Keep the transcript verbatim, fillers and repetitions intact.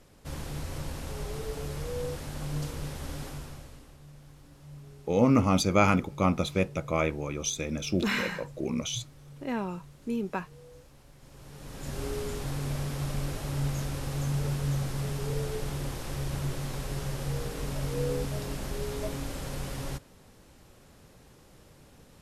Onhan se vähän niin kuin kantaisi vettä kaivoon, jos ei ne suhteet ole kunnossa. Joo, niinpä.